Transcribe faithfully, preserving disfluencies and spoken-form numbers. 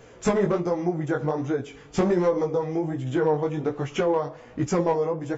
Co mi będą mówić, jak mam żyć? Co mi będą mówić, gdzie mam chodzić do kościoła i co mam robić, jak